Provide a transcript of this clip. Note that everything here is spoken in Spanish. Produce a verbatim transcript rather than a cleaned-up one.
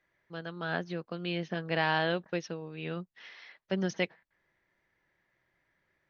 Semana más, yo con mi desangrado, pues obvio, pues no sé,